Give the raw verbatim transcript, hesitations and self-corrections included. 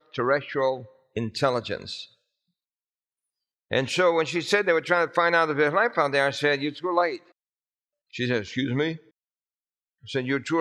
extraterrestrial intelligence. And so when she said they were trying to find out if there's life out there, I said, you're too late. She said, excuse me? I said, you're too